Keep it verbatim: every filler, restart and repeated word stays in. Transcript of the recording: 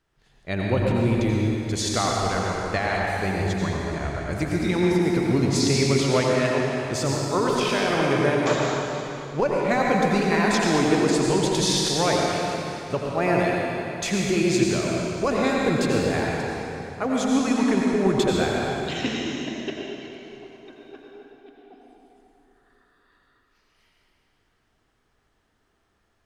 And what can we do to stop whatever bad thing is going to happen? I think that the only thing that can really save us right now is some earth-shattering event. What happened to the asteroid that was supposed to strike the planet two days ago? What happened to that? I was really looking forward to that.